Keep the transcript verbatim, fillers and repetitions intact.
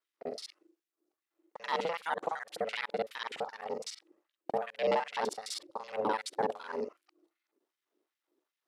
Project reports were found in factual evidence. There would be no justice on the next deadline.